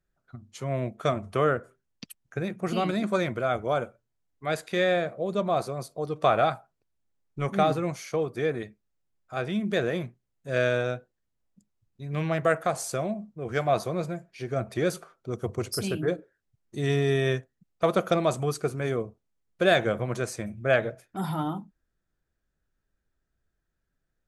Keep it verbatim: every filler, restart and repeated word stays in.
Tinha um cantor, que nem, cujo nome nem Hum, vou lembrar agora, mas que é ou do Amazonas ou do Pará. No caso, era hum. um show dele ali em Belém, é, em- numa embarcação no Rio Amazonas, né? Gigantesco, pelo que eu pude Sim. perceber. E tava tocando umas músicas meio brega, vamos dizer assim, brega. Aham.